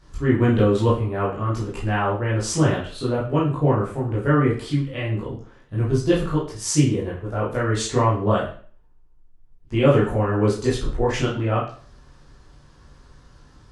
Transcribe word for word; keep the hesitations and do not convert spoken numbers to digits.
Three windows looking out onto the canal ran aslant, so that one corner formed a very acute angle, and it was difficult to see in it without very strong light. The other corner was disproportionately up.